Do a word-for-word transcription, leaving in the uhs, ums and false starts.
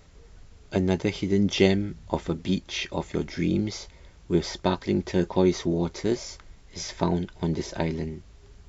Another hidden gem of a beach of your dreams with sparkling turquoise waters is found on this island.